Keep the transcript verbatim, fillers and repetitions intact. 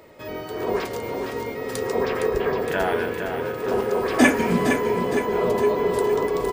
Got it, got it.